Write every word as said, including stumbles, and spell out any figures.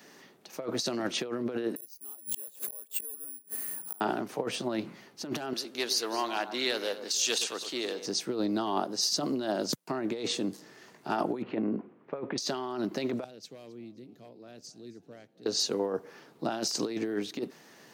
to focus on our children, but it, it's not just for our children. Uh, unfortunately, sometimes it gives the wrong idea that it's just for kids. It's really not. This is something that as a congregation uh, we can focus on and think about. That's why we didn't call it Lads to Leader practice or Lads to Leaders get